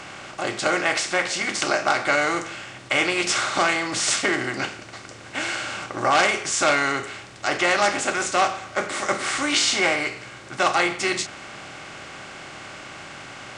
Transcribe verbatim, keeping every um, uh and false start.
I don't expect you to let that go anytime soon. Right? So, again, like I said at the start, ap- appreciate that I did